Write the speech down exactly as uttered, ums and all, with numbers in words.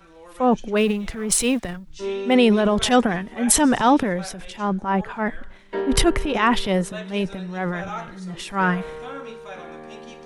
folk waiting to receive them, many little children, and some elders of childlike heart, who took the ashes and laid them reverently in the shrine.